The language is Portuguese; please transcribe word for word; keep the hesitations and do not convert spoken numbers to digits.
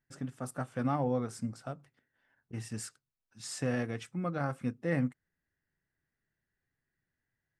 que ele faz café na hora, assim, sabe? Esses cega, tipo uma garrafinha térmica,